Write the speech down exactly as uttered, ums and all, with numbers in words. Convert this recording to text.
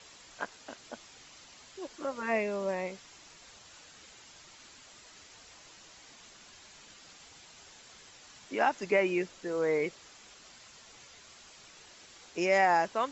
Bye bye, bye bye. You have to get used to it. Yeah, some